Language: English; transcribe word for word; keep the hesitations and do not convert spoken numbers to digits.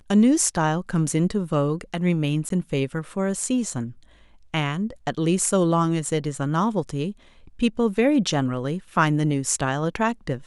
A new style comes into vogue and remains in favor for a season, and, at least so long as it is a novelty, people very generally find the new style attractive.